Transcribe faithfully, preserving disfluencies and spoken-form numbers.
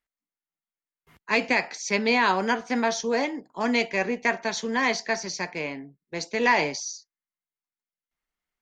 Aitak semea onartzen bazuen, honek herritartasuna eska zezakeen; bestela ez.